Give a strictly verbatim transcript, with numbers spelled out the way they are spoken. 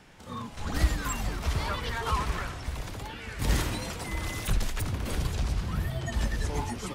Soldier